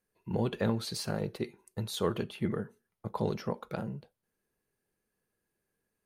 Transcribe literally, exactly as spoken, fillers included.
Mod El Society and Sordid Humor, a college rock band.